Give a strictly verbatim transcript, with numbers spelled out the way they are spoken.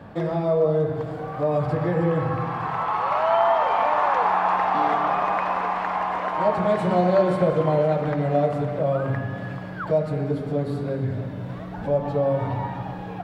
Highway uh, to get here. Not to mention all the other stuff that might happen in your life that uh, got you to this place today. But uh,